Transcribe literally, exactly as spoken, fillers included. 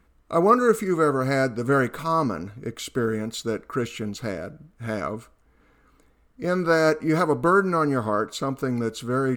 I wonder if you've ever had the very common experience that Christians had have, in that you have a burden on your heart, something that's very